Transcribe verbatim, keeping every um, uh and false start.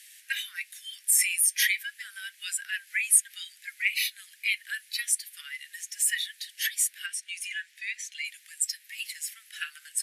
The High Court says Trevor Mallard was unreasonable, irrational and unjustified in his decision to trespass New Zealand First leader Winston Peters from Parliament's